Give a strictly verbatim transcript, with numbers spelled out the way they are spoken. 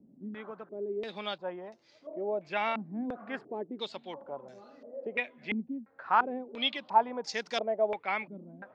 मोदी को तो पहले ये होना चाहिए कि वो जहाँ हैं वो किस पार्टी को सपोर्ट कर रहे हैं, ठीक है। जिनकी खा रहे हैं उन्हीं की थाली में छेद करने का वो काम कर रहे हैं।